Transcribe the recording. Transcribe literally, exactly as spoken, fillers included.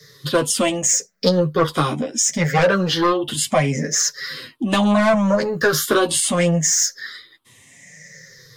tradições importadas, que vieram de outros países. Não há muitas tradições